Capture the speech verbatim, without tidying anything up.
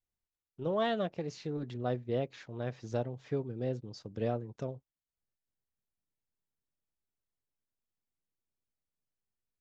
Não é naquele estilo de live action, né? Fizeram um filme mesmo sobre ela, então.